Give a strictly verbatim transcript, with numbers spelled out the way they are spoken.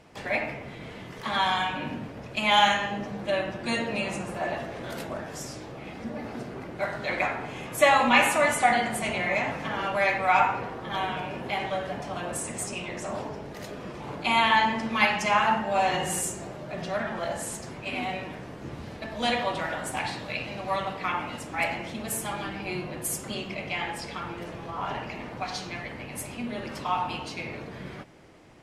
trick. Um, and the good news is that it really works. Or, there we go. So my story started in Siberia, uh, where I grew up um, and lived until I was sixteen years old. And my dad was a journalist, in a political journalist actually, in the world of communism, right? And he was someone who would speak against communism a lot and kind of question everything. And so he really taught me to